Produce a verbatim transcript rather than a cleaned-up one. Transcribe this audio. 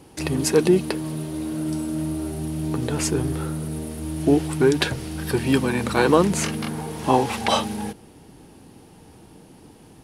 Lebenserlegt und das im Hochwildrevier bei den Reimanns auf